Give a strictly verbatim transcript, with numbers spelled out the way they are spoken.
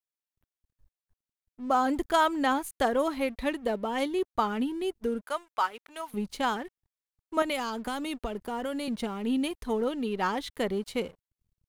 બાંધકામના સ્તરો હેઠળ દબાયેલી પાણીની દુર્ગમ પાઈપનો વિચાર મને આગામી પડકારોને જાણીને થોડો નિરાશ કરે છે.